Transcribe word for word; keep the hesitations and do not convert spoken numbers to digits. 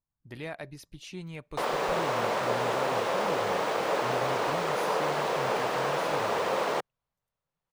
Для обеспечения поступления на низовой уровень мы внедрили систему интерфинансирования.